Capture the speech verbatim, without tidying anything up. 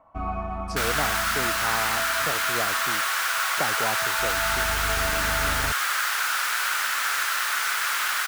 责难，所以他跳出来去盖瓜除这一切。